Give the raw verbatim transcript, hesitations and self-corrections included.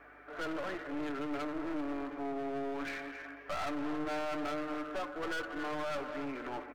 كالغيث المنفوش فأما من ثقلت موازينه